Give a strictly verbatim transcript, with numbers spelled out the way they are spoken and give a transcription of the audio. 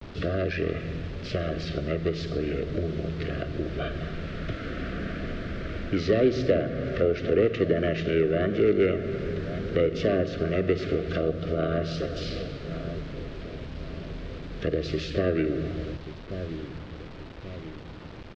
Kaže, carstvo nebesko je unutra u vama. I zaista, kao što reče današnje evanđelje, da je carstvo nebesko kao kvasac. Kada se stavi u